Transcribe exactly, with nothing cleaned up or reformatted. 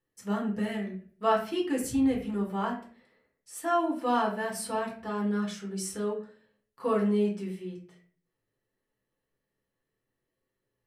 Van Bern va fi găsit nevinovat sau va avea soarta nașului său, Corneille du Vid?